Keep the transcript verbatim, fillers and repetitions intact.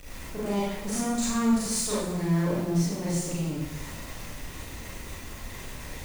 But there is no time to stop now and investigate.